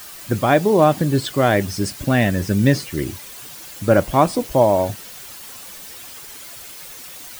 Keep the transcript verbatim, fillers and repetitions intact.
The Bible often describes this plan as a mystery, but Apostle Paul